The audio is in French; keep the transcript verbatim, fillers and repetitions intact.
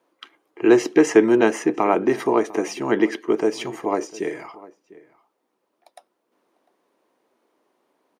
L'espèce est menacée par la déforestation et l'exploitation forestière.